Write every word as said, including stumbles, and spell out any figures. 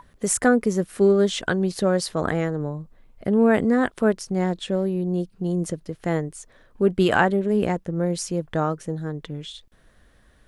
The skunk is a foolish, unresourceful animal, and were it not for its natural, unique means of defense, would be utterly at the mercy of dogs and hunters.